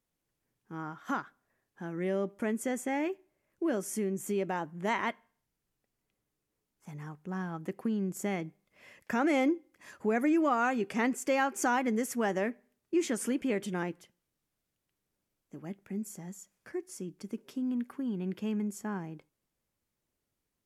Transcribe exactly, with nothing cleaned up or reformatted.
Aha! A real princess, eh? We'll soon see about that." Then out loud the Queen said, "Come in. Whoever you are, you can't stay outside in this weather. You shall sleep here tonight." The wet princess curtsied to the King and Queen and came inside.